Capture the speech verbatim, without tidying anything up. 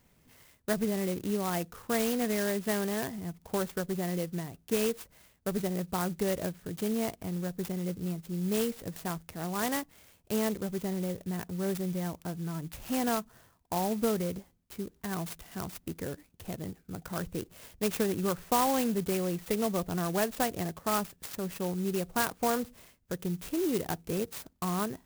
Representative Eli Crane of Arizona, and of course Representative Matt Gaetz, Representative Bob Good of Virginia, and Representative Nancy Mace of South Carolina, and Representative Matt Rosendale of Montana all voted to oust House Speaker Kevin McCarthy. Make sure that you are following the Daily Signal both on our website and across social media platforms for continued updates on